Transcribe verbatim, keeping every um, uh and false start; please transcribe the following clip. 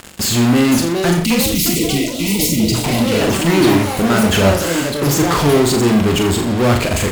Zoom in and do specifically anything to find out who, the manager, is the cause of the individual's work ethic